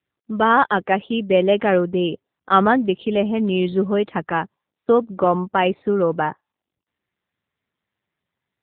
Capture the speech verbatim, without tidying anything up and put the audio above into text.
বা আকাশী বেলেগ আৰু দেই, আমাক দেখিলেহে নিৰ্জু হৈ থাকা, চব গম পাইছো ৰবা।